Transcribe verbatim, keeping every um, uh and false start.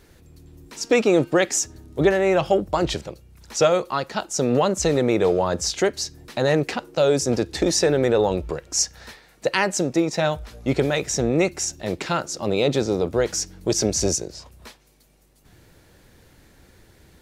Speaking of bricks, we're going to need a whole bunch of them. So I cut some one centimeter wide strips and then cut those into two centimeter long bricks. To add some detail, you can make some nicks and cuts on the edges of the bricks with some scissors.